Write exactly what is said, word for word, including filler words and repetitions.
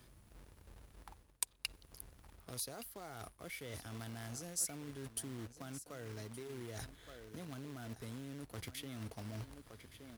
Ɔsɛafo a ɔhwɛ amananzensam do tuu kwan kɔr Liberia ne hɔn manpanyin no kɔtwetwe nkɔmmɔ.